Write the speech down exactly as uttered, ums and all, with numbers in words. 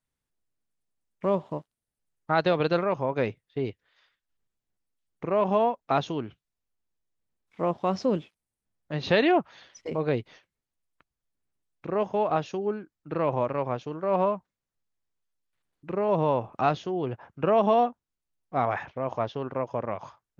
Rojo. Ah, tengo que apretar el rojo, ok, sí. Rojo, azul. Rojo, azul. ¿En serio? Sí. Ok. Rojo, azul, rojo, rojo, azul, rojo. Rojo, azul, rojo. Ah, bueno, rojo, azul, rojo, rojo.